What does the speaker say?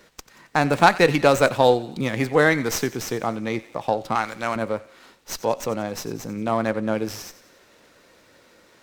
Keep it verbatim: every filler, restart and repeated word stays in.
And the fact that he does that whole, you know, he's wearing the super suit underneath the whole time that no one ever spots or notices, and no one ever notices